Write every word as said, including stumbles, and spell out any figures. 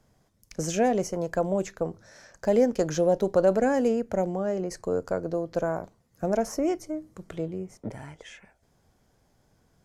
Сжались они комочком, коленки к животу подобрали и промаялись кое-как до утра. А на рассвете поплелись дальше.